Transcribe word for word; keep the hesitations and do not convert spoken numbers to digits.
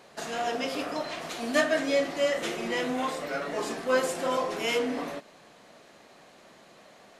Ciudad de México, independiente, iremos, por supuesto, en